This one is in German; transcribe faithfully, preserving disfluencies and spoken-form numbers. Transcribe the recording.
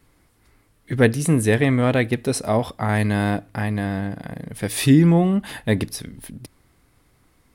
Über diesen Serienmörder gibt es auch eine, eine, eine Verfilmung, da gibt es